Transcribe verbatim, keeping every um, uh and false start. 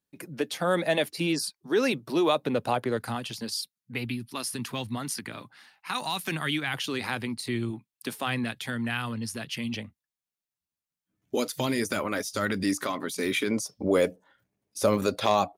the term N F Ts really blew up in the popular consciousness maybe less than twelve months ago. How often are you actually having to define that term now, and is that changing? What's funny is that when I started these conversations with some of the top